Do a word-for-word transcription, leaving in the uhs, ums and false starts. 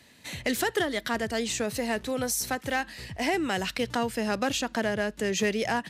الفترة اللي قاعدة تعيش فيها تونس فترة هامة الحقيقة، وفيها برشا قرارات جريئة